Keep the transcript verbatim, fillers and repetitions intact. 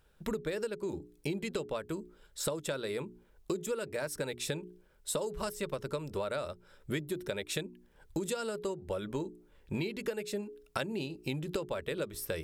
ఇప్పుడు పేదలకు ఇంటితో పాటు శౌచాలయం, ఉజ్వల గ్యాస్ కనెక్షన్, సౌభాస్య పథకం ద్వారా విద్యుత్ కనెక్షన్, ఉజాలాతో బల్బు, నీటి కనెక్షన్ అన్నీ ఇంటితో పాటే లభిస్తాయి.